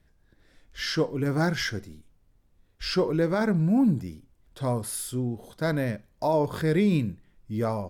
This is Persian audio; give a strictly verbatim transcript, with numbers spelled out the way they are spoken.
شعله‌ور شدی، شعله‌ور موندی تا سوختن آخرین یا